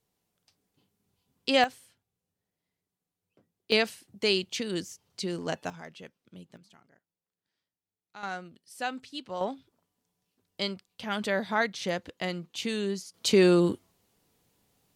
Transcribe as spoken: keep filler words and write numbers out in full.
if if they choose to let the hardship make them stronger. Um, some people encounter hardship and choose to